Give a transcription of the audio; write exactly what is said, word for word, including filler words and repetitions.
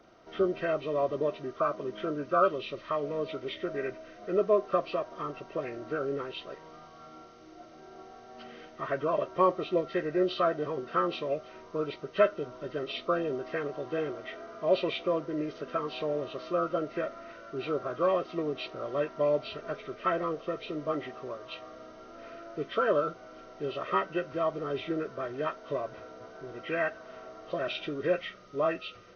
Trim tabs allow the boat to be properly trimmed regardless of how loads are distributed, and the boat cups up onto plane very nicely. A hydraulic pump is located inside the home console, where it is protected against spray and mechanical damage. Also stowed beneath the console is a flare gun kit, reserve hydraulic fluid, spare light bulbs, extra tie-down clips, and bungee cords. The trailer is a hot dip galvanized unit by Yacht Club with a jack, class two hitch, lights,